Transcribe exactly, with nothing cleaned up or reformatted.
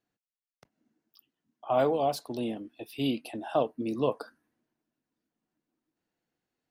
I will ask Liam if he can help me look.